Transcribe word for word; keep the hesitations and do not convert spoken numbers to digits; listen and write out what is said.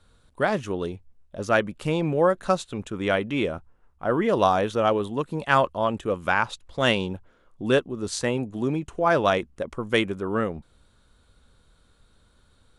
Gradually, as I became more accustomed to the idea, I realized that I was looking out onto a vast plain, lit with the same gloomy twilight that pervaded the room.